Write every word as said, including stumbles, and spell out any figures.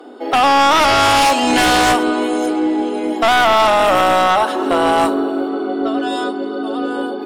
Oh no. Oh, oh.